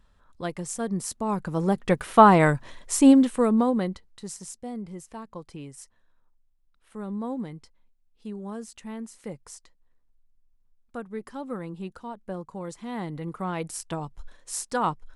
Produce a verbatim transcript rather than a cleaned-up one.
like a sudden spark of electric fire, seemed for a moment to suspend his faculties. For a moment he was transfixed. But recovering, he caught Belcour's hand and cried, "Stop! Stop!